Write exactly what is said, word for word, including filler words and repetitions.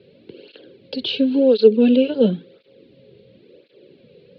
Ты чего, заболела?